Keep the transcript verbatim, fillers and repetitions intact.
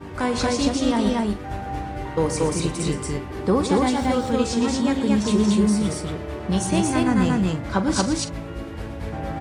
会社 シーティーアイ を設立、同社代表取締役に就任する。にせんななねん株式